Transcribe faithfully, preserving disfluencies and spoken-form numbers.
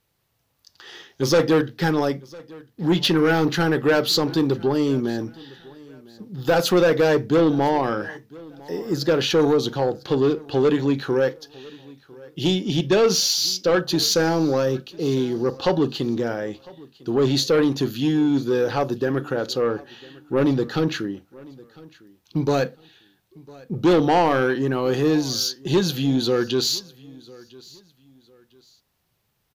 It's like they're kind of like reaching around trying to grab something to blame, and that's where that guy Bill Maher, he's got a show, what was it called, Poli- Politically Correct. He he does start to sound like a Republican guy, the way he's starting to view the how the Democrats are running the country. But Bill Maher, you know, his his views are just